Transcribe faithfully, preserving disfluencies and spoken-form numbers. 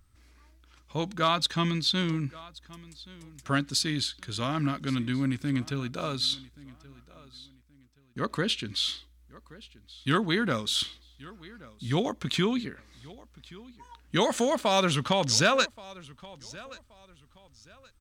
Hope God's coming soon. Parentheses, because I'm not going to do anything until he does. You're Christians. You're weirdos. You're peculiar. Your forefathers were called zealot.